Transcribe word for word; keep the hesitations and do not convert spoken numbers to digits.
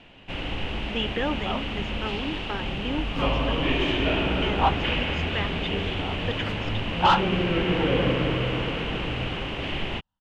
The building is owned by New Hospital and gives back to the trust.